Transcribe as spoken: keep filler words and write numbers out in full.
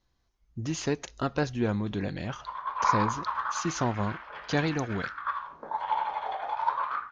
dix-sept impasse du Hameau de la Mer, treize, six cent vingt, Carry-le-Rouet